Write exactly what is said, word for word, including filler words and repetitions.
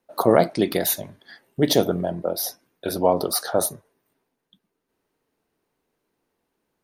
Correctly guessing which of the members is Waldo's cousin.